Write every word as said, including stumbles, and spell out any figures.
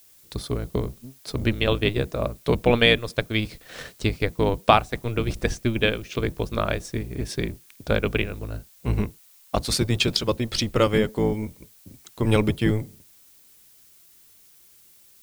To jsou jako, co by měl vědět a to podle mě je jedno z takových těch jako pár sekundových testů, kde už člověk pozná, jestli, jestli to je dobrý nebo ne. Mm-hmm. A co se týče třeba té tý přípravy, jako, jako měl by ti